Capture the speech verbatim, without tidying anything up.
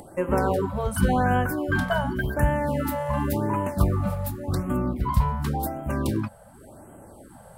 leva o rosário da fé.